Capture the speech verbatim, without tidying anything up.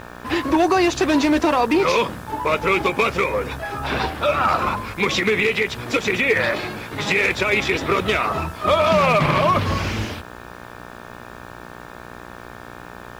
Długo jeszcze będziemy to robić? No, patrol to patrol. A, musimy wiedzieć, co się dzieje. Gdzie czai się zbrodnia? A!